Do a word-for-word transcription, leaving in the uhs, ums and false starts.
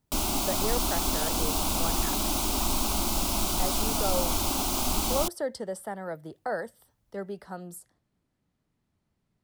the air pressure is one atmosphere. As you go closer to the center of the Earth, there becomes